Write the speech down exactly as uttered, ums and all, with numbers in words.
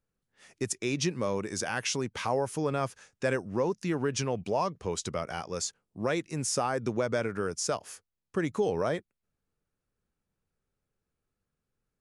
Its agent mode is actually powerful enough that it wrote the original blog post about Atlas right inside the web editor itself. Pretty cool, right?